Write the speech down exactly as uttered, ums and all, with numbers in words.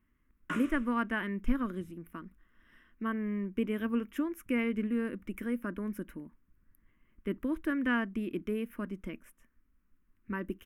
Later war da ein Terrorregime von. Man bei der Revolutionsgeld die Lühe üb die Gräfer donze to. Det brucht ihm da die Idee vor die Text. Mal